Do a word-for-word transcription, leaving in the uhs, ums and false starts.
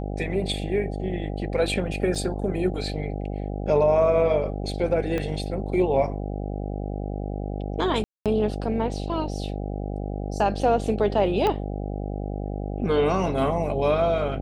Sem mentir que que praticamente cresceu comigo, assim, ela hospedaria a gente tranquilo lá. Ah, então aí já fica mais fácil. Sabe se ela se importaria? Não, não, ela